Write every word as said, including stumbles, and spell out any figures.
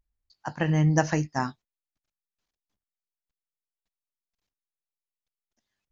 aprenent d'afaitar.